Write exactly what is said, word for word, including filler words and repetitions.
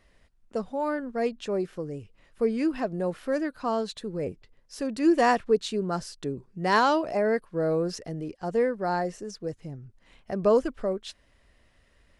the horn right joyfully, for you have no further cause to wait. So do that which you must do." Now Eric rose, and the other rises with him, and both approach.